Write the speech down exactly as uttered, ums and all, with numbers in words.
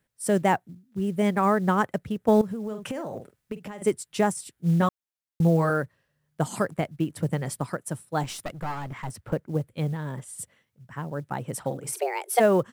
so that we then are not a people who will kill, because it's just not more the heart that beats within us, the hearts of flesh that God has put within us, empowered by his Holy Spirit. So